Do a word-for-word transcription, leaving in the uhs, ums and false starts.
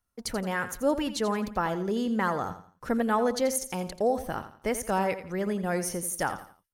to announce we'll be joined by Lee Maller, criminologist and author. This guy really knows his stuff.